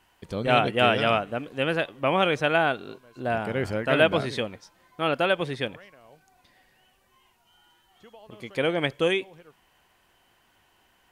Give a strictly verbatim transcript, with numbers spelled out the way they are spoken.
Ya va, ya va, ya va. Dame, dame, vamos a revisar la, la revisar tabla de posiciones. No, la tabla de posiciones. Porque creo que me estoy...